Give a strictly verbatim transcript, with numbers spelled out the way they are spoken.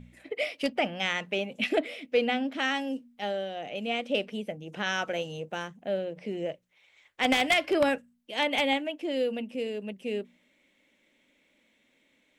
ชุดแต่งงานไปไปนั่งข้างเอ่อไอเนี้ยเทพีสันติภาพอะไรอย่างงี้ป่ะเออคืออันนั้นน่ะคือมันอันอันนั้นมันคือมันคือมันคือ